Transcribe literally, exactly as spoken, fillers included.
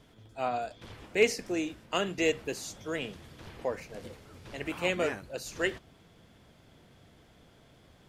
uh, basically undid the stream portion of it, and it became oh, a, a straight